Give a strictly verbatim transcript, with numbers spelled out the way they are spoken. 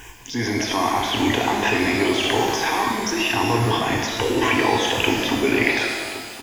Sie sind zwar absolute Anfänger ihres Sports, haben sich aber bereits Profi-Ausstattung zugelegt.